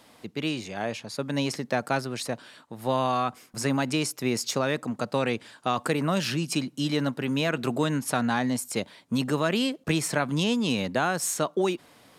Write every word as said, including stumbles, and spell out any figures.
Ты переезжаешь, особенно если ты оказываешься в взаимодействии с человеком, который э, коренной житель или, например, другой национальности. Не говори при сравнении, да, с «ой,